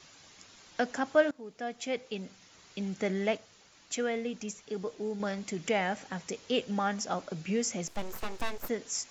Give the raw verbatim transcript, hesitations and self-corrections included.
A couple who tortured an intellectually disabled woman to death after eight months of abuse has been sentenced